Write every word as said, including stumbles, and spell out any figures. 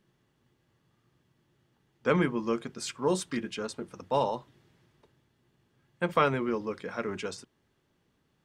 Then we will look at the scroll speed adjustment for the ball. And finally we will look at how to adjust it.